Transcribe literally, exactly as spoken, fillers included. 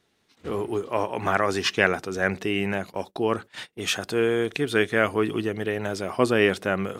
A, a, már az is kellett az em té i-nek akkor, és hát képzeljük el, hogy ugye mire én ezzel hazaértem,